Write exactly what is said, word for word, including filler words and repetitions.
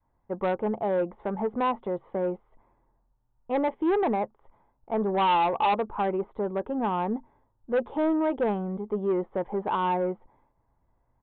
the broken eggs from his master's face. In a few minutes, and while all the party stood looking on, the king regained the use of his eyes.